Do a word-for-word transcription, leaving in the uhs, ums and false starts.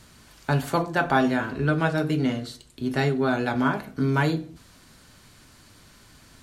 El foc de palla, l'home de diners i d'aigua a la mar mai...